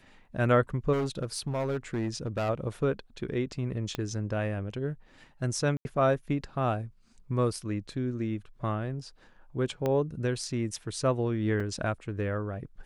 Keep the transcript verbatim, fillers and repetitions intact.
and are composed of smaller trees about a foot to eighteen inches in diameter and seventy-five feet high, mostly two-leaved pines, which hold their seeds for several years after they are ripe.